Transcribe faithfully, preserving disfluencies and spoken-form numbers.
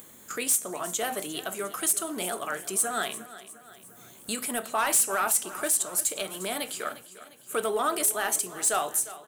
Increase the longevity of your crystal nail art design. You can apply Swarovski crystals to any manicure. For the longest lasting results,